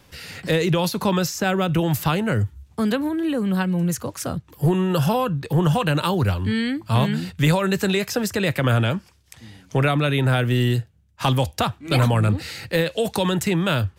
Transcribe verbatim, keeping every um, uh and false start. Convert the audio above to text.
Eh, idag så kommer Sarah Dawn Finer. Undrar om hon är lugn och harmonisk också. Hon har, hon har den auran. Mm, ja. mm. Vi har en liten lek som vi ska leka med henne. Hon ramlar in här vid halv åtta den här morgonen. Eh, och om en timme